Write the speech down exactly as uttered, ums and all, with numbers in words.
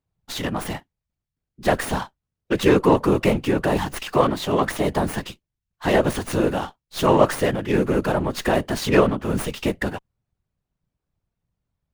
しれません。ジャクサ 宇宙航空研究開発機構の小惑星探査機はやぶさにが小惑星のリュウグウから持ち帰った資料の分析結果が